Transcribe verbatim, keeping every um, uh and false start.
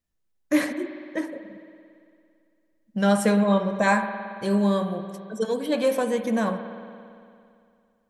Nossa, eu amo, tá? Eu amo. Mas eu nunca cheguei a fazer aqui, não.